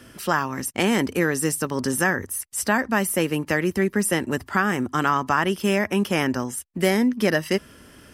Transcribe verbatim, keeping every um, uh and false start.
flowers, and irresistible desserts. Start by saving thirty-three percent with Prime on all body care and candles. Then get a fifty